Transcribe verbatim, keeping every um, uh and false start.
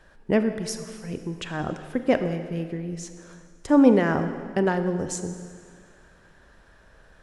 Never be so frightened, child. Forget my vagaries. Tell me now, and I will listen.